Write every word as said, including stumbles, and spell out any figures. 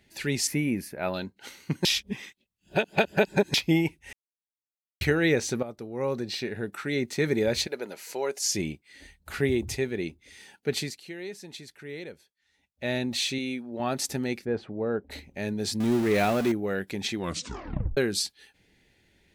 Three C's, Ellen. She curious about the world and she, her creativity. That should have been the fourth C, creativity. But she's curious and she's creative. And she wants to make this work and this new reality work. And she wants to others